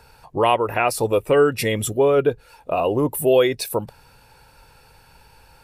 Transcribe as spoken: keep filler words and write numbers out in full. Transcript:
Robert Hassel the third, James Wood, uh, Luke Voigt from